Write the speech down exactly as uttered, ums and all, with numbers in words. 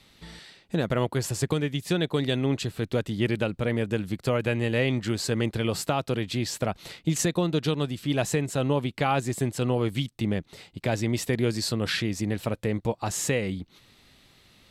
E noi apriamo questa seconda edizione con gli annunci effettuati ieri dal premier del Victoria Daniel Andrews, mentre lo Stato registra il secondo giorno di fila senza nuovi casi e senza nuove vittime. I casi misteriosi sono scesi nel frattempo a sei.